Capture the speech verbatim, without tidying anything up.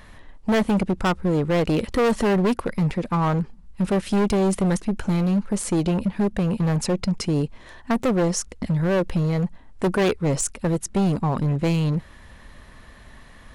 Nothing could be properly ready till the third week were entered on, and for a few days they must be planning, proceeding, and hoping in uncertainty, at the risk, in her opinion, the great risk of its being all in vain.